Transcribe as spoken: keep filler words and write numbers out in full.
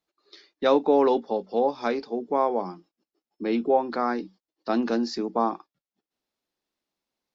有個老婆婆喺土瓜灣美光街等緊小巴